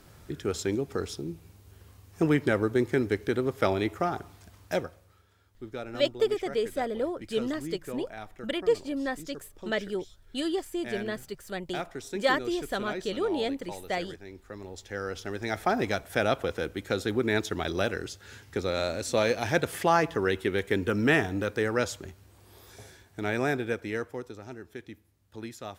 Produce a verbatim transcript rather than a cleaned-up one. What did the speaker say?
to a single person, and we've never been convicted of a felony crime, ever. వ్యక్తిగత దేశాలలో gymnastics ని British gymnastics మరియు USA gymnastics వంటి జాతీయ సమాఖ్యలు నియంత్రిస్తాయి. I finally got fed up with it because they wouldn't answer my letters, because uh, so I, I had to fly to Reykjavik and demand that they arrest me. And I landed at the airport. There's one hundred fifty police officers.